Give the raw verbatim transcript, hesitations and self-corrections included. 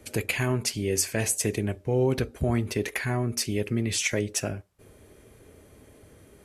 The county is vested in a board-appointed county administrator.